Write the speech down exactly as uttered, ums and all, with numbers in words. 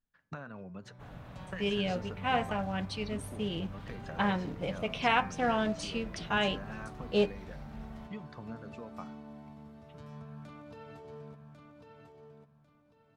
video because I want you to see um, if the caps are on too tight, it